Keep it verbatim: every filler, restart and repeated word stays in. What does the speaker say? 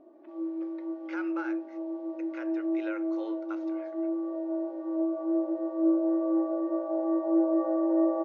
Come back, the caterpillar called after her.